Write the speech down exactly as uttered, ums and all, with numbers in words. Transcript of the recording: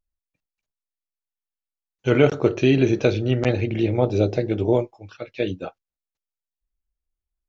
De leur côté, les États-Unis mènent régulièrement des attaques de drones contre Al-Qaïda.